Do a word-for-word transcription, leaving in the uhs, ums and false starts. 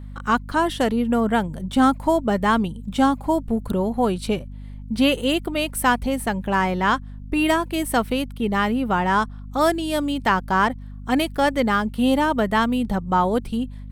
આખા શરીરનો રંગ ઝાંખો બદામી ઝાંખો ભૂખરો હોય છે, જે એકમેક સાથે સંકળાયેલા પીળા કે સફેદ કિનારીવાળા અનિયમિતાકાર અને કદના ઘેરા બદામી ધબ્બાઓથી